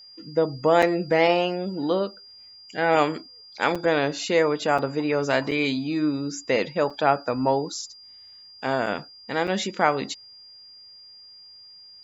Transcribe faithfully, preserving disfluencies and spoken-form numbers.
the bun bang look. Um, I'm gonna share with y'all the videos I did use that helped out the most. Uh, and I know she probably